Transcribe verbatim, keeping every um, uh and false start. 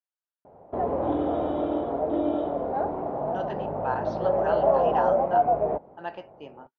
No tenim pas la moral gaire alta amb aquest tema.